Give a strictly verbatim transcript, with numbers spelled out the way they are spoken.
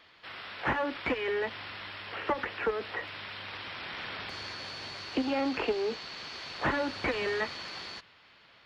Hotel Foxtrot Yankee Hotel